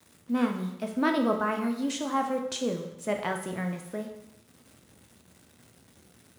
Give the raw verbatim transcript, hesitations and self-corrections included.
"Mammy, if money will buy her, you shall have her too," said Elsie earnestly.